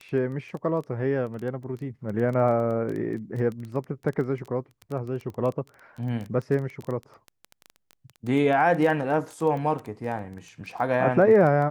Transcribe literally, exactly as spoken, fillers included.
مش مش شوكولاته، هي مليانه بروتين، مليانه. هي بالظبط بتتاكل زي شوكولاته، بتفتح زي شوكولاته، امم بس هي مش شوكولاته. دي عادي يعني، الألف في السوبر ماركت يعني، مش مش حاجة يعني. هتلاقيها